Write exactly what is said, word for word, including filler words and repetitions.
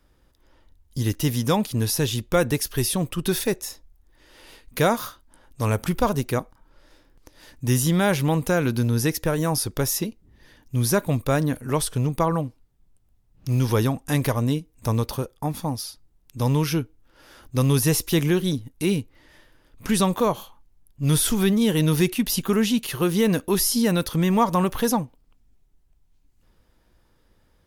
Il est évident qu'il ne s'agit pas d'expressions toutes faites, car, dans la plupart des cas, des images mentales de nos expériences passées nous accompagnent lorsque nous parlons. Nous nous voyons incarnés dans notre enfance, dans nos jeux, dans nos espiègleries et, plus encore, nos souvenirs et nos vécus psychologiques reviennent aussi à notre mémoire dans le présent.